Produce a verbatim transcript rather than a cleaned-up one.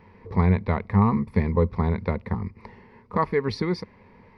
planet dot com, fanboy planet dot com. Coffee ever suicide?